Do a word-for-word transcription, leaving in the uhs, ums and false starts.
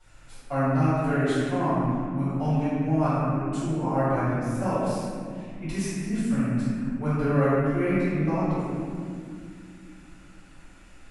are not very strong when only one or two are by themselves. It is different when there are a great lot of them.